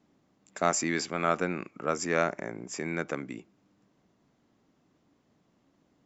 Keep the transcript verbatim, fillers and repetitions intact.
Kasi Viswanathan, Razia, and Sinnathambi.